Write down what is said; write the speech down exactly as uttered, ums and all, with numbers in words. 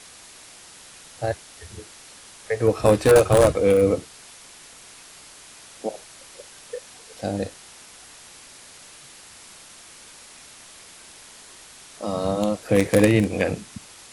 ใช่ไปดู คัลเจอร์ เขาแบบเออแบบใช่อ๋อเคยเคยได้ยินเหมือนกัน